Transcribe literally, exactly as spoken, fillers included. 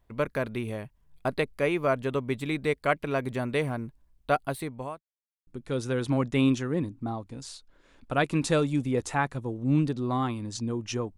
ਨਿਰਭਰ ਕਰਦੀ ਹੈ ਅਤੇ ਕਈ ਵਾਰ ਜਦੋਂ ਬਿਜਲੀ ਦੇ ਕੱਟ ਲੱਗ ਜਾਂਦੇ ਹਨ ਤਾਂ ਅਸੀਂ ਬਹੁਤ because there is more danger in it, Malchus. But I can tell you the attack of a wounded lion is no joke.